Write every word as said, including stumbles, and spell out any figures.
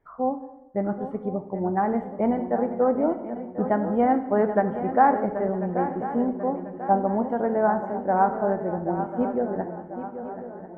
de nuestros equipos comunales en el territorio y también poder planificar este dos mil veinticinco, dando mucha relevancia al trabajo desde los municipios, de las